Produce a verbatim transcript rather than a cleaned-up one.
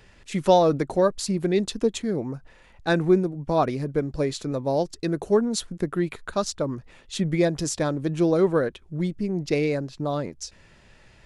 She followed the corpse even into the tomb, and when the body had been placed in the vault, in accordance with the Greek custom, she began to stand vigil over it, weeping day and night.